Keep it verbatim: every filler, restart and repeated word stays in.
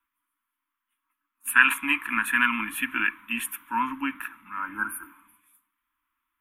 Selznick nació en el municipio de East Brunswick, Nueva Jersey.